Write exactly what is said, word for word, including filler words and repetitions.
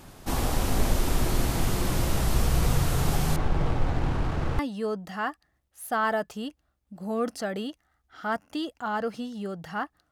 योद्धा, सारथी, घोडचढी, हात्ती आरोही योद्धा